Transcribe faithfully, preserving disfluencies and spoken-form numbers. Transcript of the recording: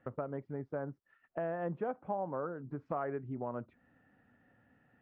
if that makes any sense. And Jeff Palmer decided he wanted to